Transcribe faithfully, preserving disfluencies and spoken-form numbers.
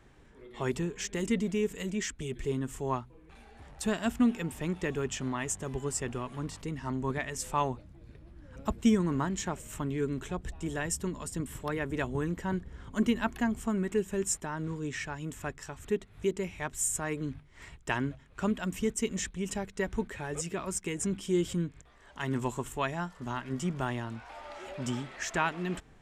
Heute stellte die D F L die Spielpläne vor. Zur Eröffnung empfängt der deutsche Meister Borussia Dortmund den Hamburger S V. Ob die junge Mannschaft von Jürgen Klopp die Leistung aus dem Vorjahr wiederholen kann und den Abgang von Mittelfeldstar Nuri Sahin verkraftet, wird der Herbst zeigen. Dann kommt am vierzehnten Spieltag der Pokalsieger aus Gelsenkirchen. Eine Woche vorher warten die Bayern. Die starten im